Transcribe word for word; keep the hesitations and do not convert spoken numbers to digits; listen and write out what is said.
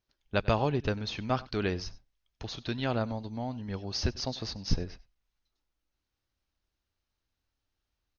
La parole est à Monsieur Marc Dolez, pour soutenir l'amendement numéro sept cent soixante-seize.